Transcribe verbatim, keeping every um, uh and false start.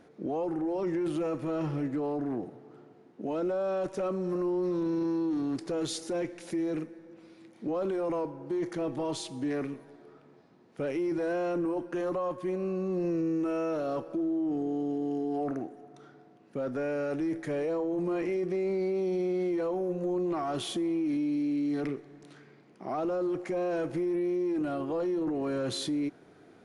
والرجز فاهجر ولا تمنن تستكثر ولربك فاصبر فإذا نقر في الناقور فذلك يومئذ يوم عسير على الكافرين غير يسير.